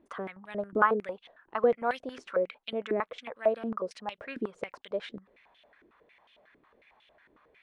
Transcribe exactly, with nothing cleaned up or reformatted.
time running blindly, I went northeastward, in a direction at right angles to my previous expedition.